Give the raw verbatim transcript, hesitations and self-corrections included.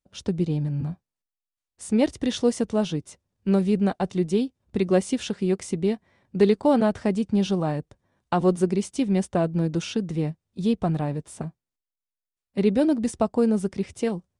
что беременна. Смерть пришлось отложить, но видно от людей, пригласивших ее к себе, далеко она отходить не желает, а вот загрести вместо одной души две ей понравится. Ребенок беспокойно закряхтел,